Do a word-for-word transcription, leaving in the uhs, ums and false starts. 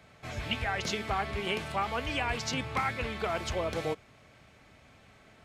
Niais til Bakkely helt frem, og Niais til Bakkely gør det, tror jeg, på mål.